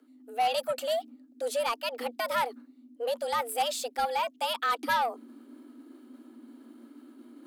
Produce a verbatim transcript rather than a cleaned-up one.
वेडी कुठली, तुझी रॅकेट घट्ट धर. मी तुला जे शिकवलंय ते आठव.